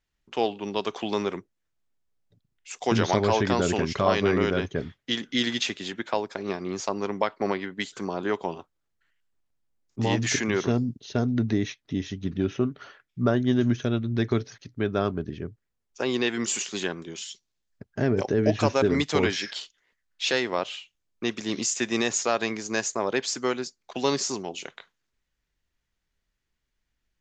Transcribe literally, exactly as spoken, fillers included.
olduğunda da kullanırım. Şu Değil mi? kocaman Savaşa kalkan giderken, sonuçta, aynen kavgaya öyle. giderken. İl, ilgi çekici bir kalkan yani. İnsanların bakmama gibi bir ihtimali yok ona diye Mantıklı. düşünüyorum. Sen sen de değişik değişik gidiyorsun. Ben yine müsaadenle dekoratif gitmeye devam edeceğim. Sen yine evimi süsleyeceğim diyorsun. Ya Evet, evi o kadar süslerim. Hoş. mitolojik şey var. Ne bileyim istediğin esrarengiz nesne var. Hepsi böyle kullanışsız mı olacak?